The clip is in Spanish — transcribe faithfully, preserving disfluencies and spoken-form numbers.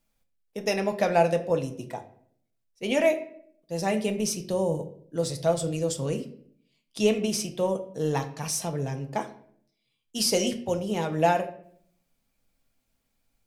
que tenemos que hablar de política. Señores, ¿ustedes saben quién visitó los Estados Unidos hoy? ¿Quién visitó la Casa Blanca? Y se disponía a hablar